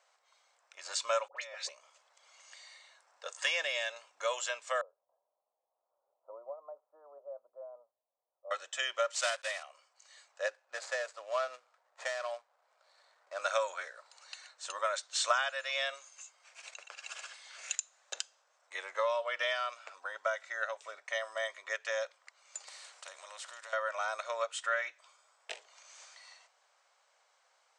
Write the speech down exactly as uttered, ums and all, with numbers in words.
is this metal casing. The thin end goes in first. So we want to make sure we have the gun or the tube upside down. That this has the one channel and the hole here. So we're going to slide it in, get it go all the way down, and bring it back here. Hopefully the cameraman can get that. Take my little screwdriver and line the hole up straight.